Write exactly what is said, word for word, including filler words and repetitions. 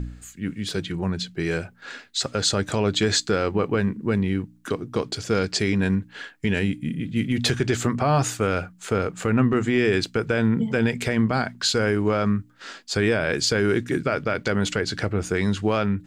You, you said you wanted to be a, a psychologist uh, when when you got got to thirteen, and you know you, you, you took a different path for, for, for a number of years, but then yeah. then it came back. So um, so yeah, so it, that that demonstrates a couple of things. One,